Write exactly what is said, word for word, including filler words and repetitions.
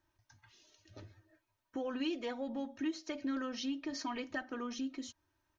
Pour lui, des robots plus technologiques sont l'étape logique suivante.